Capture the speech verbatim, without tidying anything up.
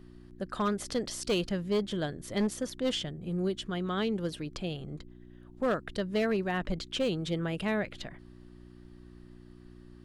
The constant state of vigilance and suspicion in which my mind was retained worked a very rapid change in my character.